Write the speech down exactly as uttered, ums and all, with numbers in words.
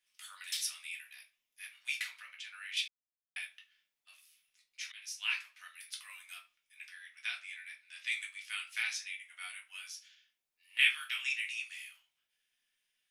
permanence on the internet. And we come from a generation that had a tremendous lack of permanence growing up in a period without the internet. And the thing that we found fascinating about it was never delete an email.